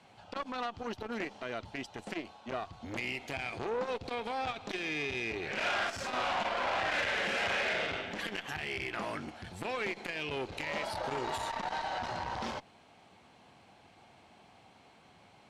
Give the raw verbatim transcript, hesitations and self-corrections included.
Tommelan puiston yrittäjät piste fi ja mitä huolto vaatii? Näin on voitelukeskus.